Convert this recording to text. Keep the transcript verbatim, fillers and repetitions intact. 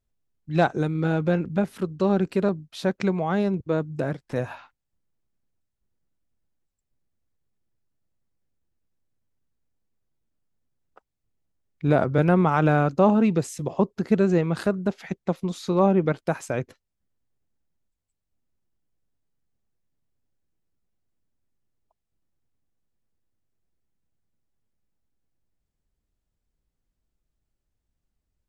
لا، لما بن- بفرد ظهري كده بشكل معين ببدأ ارتاح. لا، بنام على ظهري بس بحط كده زي مخدة في حتة في نص ظهري برتاح ساعتها.